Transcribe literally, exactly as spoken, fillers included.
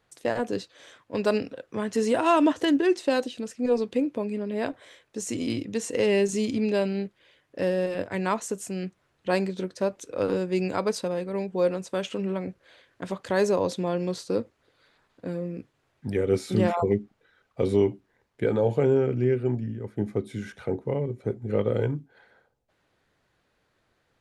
fertig. Und dann meinte sie, ah, mach dein Bild fertig. Und das ging dann so Ping-Pong hin und her, bis sie, bis äh, sie ihm dann äh, ein Nachsitzen reingedrückt hat, äh, wegen Arbeitsverweigerung, wo er dann zwei Stunden lang einfach Kreise ausmalen musste. Ähm, Ja, das ist ziemlich ja, verrückt. Also, wir hatten auch eine Lehrerin, die auf jeden Fall psychisch krank war, das fällt mir gerade ein.